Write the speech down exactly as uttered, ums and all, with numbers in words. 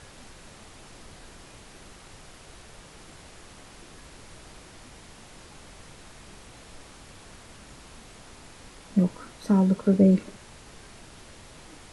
Yok, sağlıklı değil.